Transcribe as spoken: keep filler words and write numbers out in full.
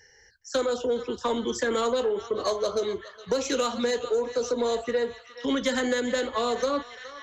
Sana sonsuz hamdü senalar olsun Allah'ım. Başı rahmet, ortası mağfiret, sonu cehennemden azat.